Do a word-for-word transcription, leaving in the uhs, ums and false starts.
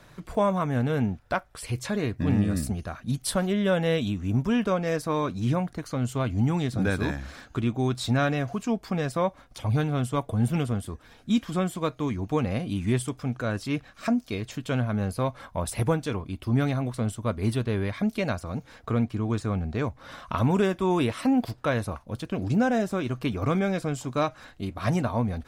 포함하면은 딱 세 차례뿐이었습니다. 음. 이천일 년에 이 윈블던에서 이형택 선수와 윤용일 선수, 네네. 그리고 지난해 호주 오픈에서 정현 선수와 권순우 선수, 이 두 선수가 또 이번에 이 유에스 오픈까지 함께 출전을 하면서 어, 세 번째로 이 두 명의 한국 선수가 메이저 대회에 함께 나선 그런 기록을 세웠는데요. 아무래도 이 한 국가에서 어쨌든 우리나라에서 이렇게 여러 명의 선수가 이 많이 나오면